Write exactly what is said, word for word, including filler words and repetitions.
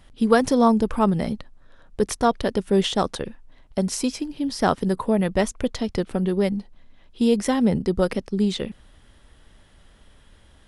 He went along the promenade, but stopped at the first shelter, and seating himself in the corner best protected from the wind, he examined the book at leisure.